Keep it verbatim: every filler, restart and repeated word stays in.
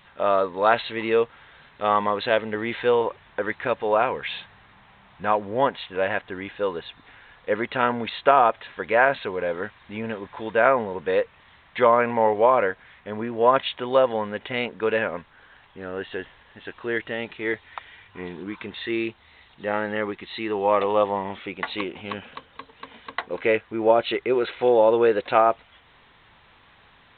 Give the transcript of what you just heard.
uh, the last video, um, I was having to refill every couple hours. Not once did I have to refill this. Every time we stopped for gas or whatever, the unit would cool down a little bit, drawing more water, and we watched the level in the tank go down. You know, it's a, it's a clear tank here, and we can see down in there, we could see the water level. I don't know if you can see it here. Okay, we watch it. It was full all the way to the top.